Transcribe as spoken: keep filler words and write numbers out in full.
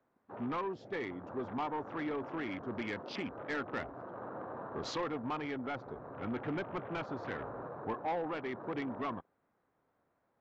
No stage was Model three oh three to be a cheap aircraft. The sort of money invested and the commitment necessary were already putting Grumman